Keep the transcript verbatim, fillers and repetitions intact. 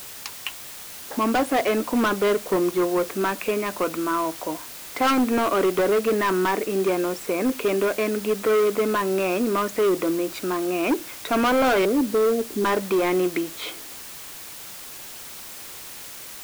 Mombasa en kuma ber kuom jowuoth ma Kenya kod maoko. Taondno oridore gi nam mar Indian Ocean kendo en gi dho yedhe mang'eny ma oseyudo mich mang'eny, to moloyo dho mar Diani Beach.